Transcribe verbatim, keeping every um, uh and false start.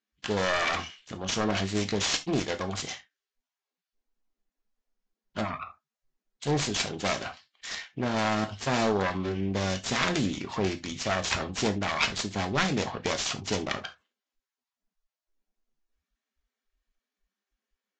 一个怎么说呢，还是一个虚拟的东西啊，真实存在的。那在我们的家里会比较常见到，还是在外面会比较常见到的？